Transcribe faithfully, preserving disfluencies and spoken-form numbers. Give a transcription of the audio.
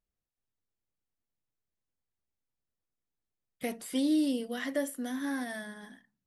كانت في واحدة اسمها